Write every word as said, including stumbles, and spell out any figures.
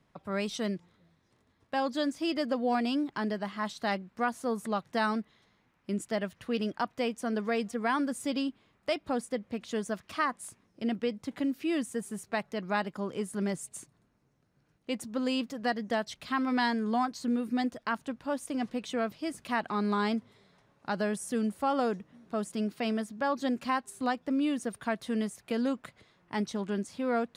operation. Belgians heeded the warning under the hashtag Brussels lockdown. Instead of tweeting updates on the raids around the city, they posted pictures of cats in a bid to confuse the suspected radical Islamists. It's believed that a Dutch cameraman launched the movement after posting a picture of his cat online. Others soon followed, posting famous Belgian cats like the muse of cartoonist Geluck and children's hero